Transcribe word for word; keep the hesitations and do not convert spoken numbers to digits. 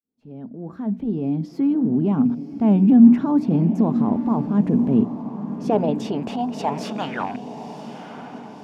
前武汉肺炎虽无恙，但仍超前做好爆发准备。下面请听详细内容。